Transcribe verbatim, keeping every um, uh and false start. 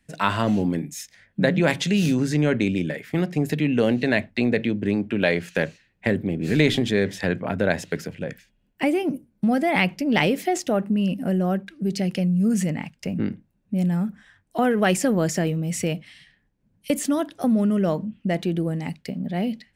aha moments that you actually use in your daily life. You know, things that you learned in acting that you bring to life that help maybe relationships, help other aspects of life. I think more than acting, life has taught me a lot which I can use in acting, hmm. you know, or vice versa, you may say. It's not a monologue that you do in acting, right?